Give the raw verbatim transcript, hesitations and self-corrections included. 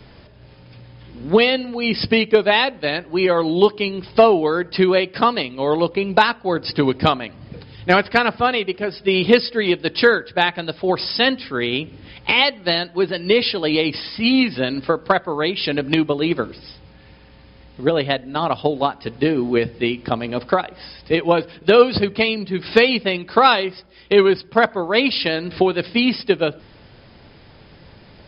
When we speak of Advent, we are looking forward to a coming or looking backwards to a coming. Now, it's kind of funny because the history of the church back in the fourth century, Advent was initially a season for preparation of new believers. It really had not a whole lot to do with the coming of Christ. It was those who came to faith in Christ, it was preparation for the feast of a